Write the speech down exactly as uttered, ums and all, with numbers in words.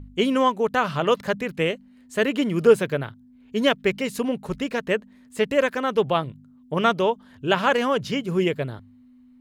ᱤᱧ ᱱᱚᱶᱟ ᱜᱚᱴᱟ ᱦᱟᱞᱚᱛ ᱠᱷᱟᱹᱛᱤᱨᱛᱮ ᱥᱟᱹᱨᱤᱜᱮᱧ ᱩᱫᱟᱹᱥ ᱟᱠᱟᱱᱟ ᱾ ᱤᱧᱟᱹᱜ ᱯᱮᱠᱮᱡ ᱥᱩᱢᱩᱝ ᱠᱷᱩᱛᱤ ᱠᱟᱛᱮᱫ ᱥᱮᱴᱮᱨ ᱟᱠᱟᱱᱟ ᱫᱚ ᱵᱟᱝ, ᱚᱱᱟ ᱫᱚ ᱞᱟᱦᱟ ᱨᱮᱦᱚᱸ ᱡᱷᱤᱡ ᱦᱩᱭ ᱟᱠᱟᱱᱟ !